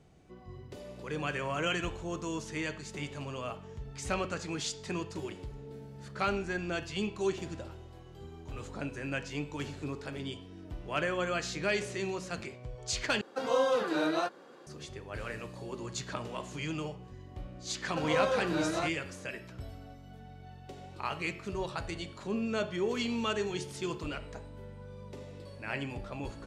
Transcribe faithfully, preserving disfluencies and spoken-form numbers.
これまで我々の行動を制約していたものは貴様たちも知っての通り不完全な人工皮膚だ。この不完全な人工皮膚のために我々は紫外線を避け地下に、そして我々の行動時間は冬のしかも夜間に制約された。挙句の果てにこんな病院までも必要となった。何もかも不